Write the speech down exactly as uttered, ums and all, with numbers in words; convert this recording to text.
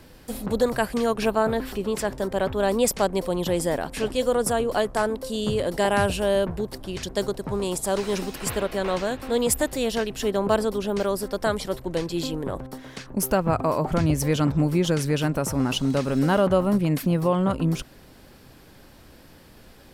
W budynkach nieogrzewanych, w piwnicach temperatura nie spadnie poniżej zera. Wszelkiego rodzaju altanki, garaże, budki czy tego typu miejsca, również budki styropianowe, no niestety jeżeli przyjdą bardzo duże mrozy, to tam w środku będzie zimno. Ustawa o ochronie zwierząt mówi, że zwierzęta są naszym dobrem narodowym, więc nie wolno im szkodzić.